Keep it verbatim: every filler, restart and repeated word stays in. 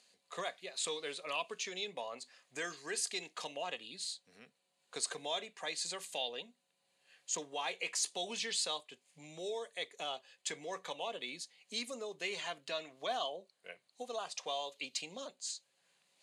Correct. Yeah. So there's an opportunity in bonds. There's risk in commodities because mm-hmm. commodity prices are falling. So why expose yourself to more uh, to more commodities, even though they have done well right. over the last twelve, eighteen months?